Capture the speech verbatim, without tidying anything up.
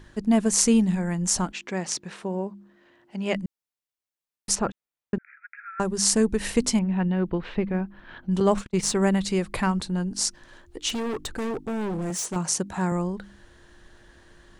had never seen her in such dress before, and yet such I was so befitting her noble figure and lofty serenity of countenance that she ought to go always thus apparelled.